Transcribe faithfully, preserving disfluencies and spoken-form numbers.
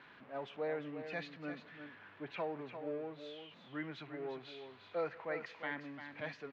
Elsewhere in the New Testament, we're told of wars, rumours of wars, earthquakes, famines, pestilence.